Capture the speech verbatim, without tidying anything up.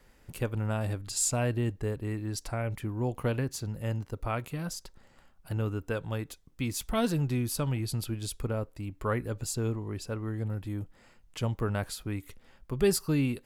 Kevin and I have decided that it is time to roll credits and end the podcast. I know that that might be surprising to some of you since we just put out the Bright episode where we said we were going to do Jumper next week. But basically,